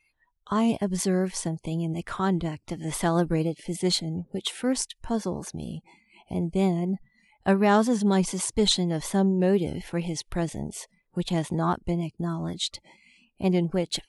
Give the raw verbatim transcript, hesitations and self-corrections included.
I observe something in the conduct of the celebrated physician which first puzzles me, and then arouses my suspicion of some motive for his presence which has not been acknowledged, and in which